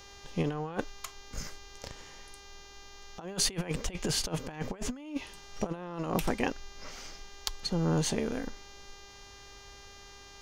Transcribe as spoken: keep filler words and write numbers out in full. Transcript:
You know what? I'm gonna see if I can take this stuff back with me, but I don't know if I can. So I'm gonna save there.